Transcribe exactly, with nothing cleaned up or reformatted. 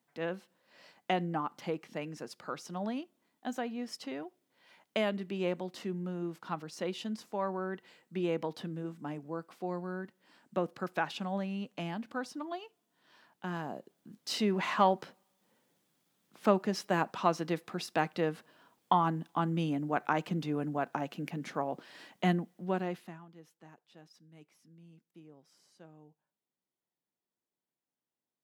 and not take things as personally as I used to, and be able to move conversations forward, be able to move my work forward, both professionally and personally, uh, to help focus that positive perspective on, on me and what I can do and what I can control. And what I found is that just makes me feel so